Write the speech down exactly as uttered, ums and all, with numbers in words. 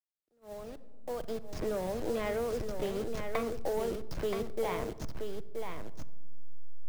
known for its long, narrow streets and old street lamps.